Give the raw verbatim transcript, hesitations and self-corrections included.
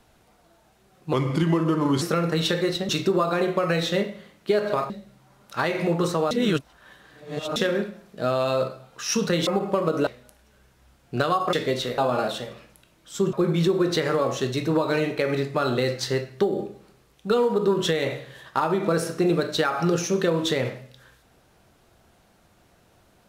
મંત્રીમંડળનું વિસ્તરણ થઈ શકે છે, જીતુ વાઘાણી પણ રહેશે કે અથવા આ એક મોટો સવાલ છે, શું થઈ શકે, અમુક પણ બદલાવ નવા પણ શકે છે, આવવાના છે, શું કોઈ બીજો કોઈ ચહેરો આવશે, જીતુ વાઘાણી કેબિનેટમાં લે છે તો ઘણું બધું છે. આવી પરિસ્થિતિની વચ્ચે આપનું શું કહેવું છે?